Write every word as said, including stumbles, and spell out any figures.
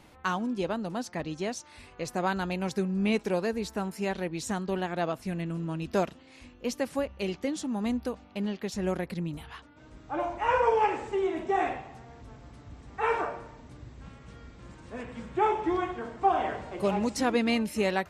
aún llevando mascarillas, estaban a menos de un metro de distancia revisando la grabación en un monitor. Este fue el tenso momento en el que se lo recriminaba. I don't ever want to see it again. Ever. And if you don't do it, you're fired. Con mucha vehemencia, el